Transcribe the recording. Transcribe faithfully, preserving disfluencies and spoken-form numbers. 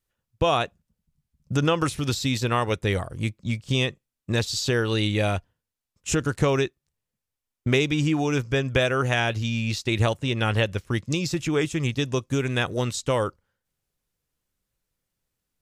But the numbers for the season are what they are. You you can't necessarily uh, sugarcoat it. Maybe he would have been better had he stayed healthy and not had the freak knee situation. He did look good in that one start.